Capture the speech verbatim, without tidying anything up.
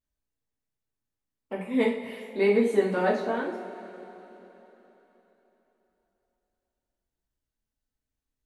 Okay. Lebe ich in Deutschland?